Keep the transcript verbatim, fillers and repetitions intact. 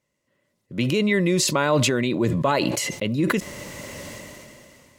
Begin your new smile journey with Byte, and you could